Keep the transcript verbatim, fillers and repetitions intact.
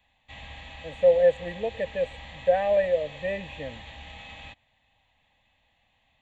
And so as we look at this valley of vision,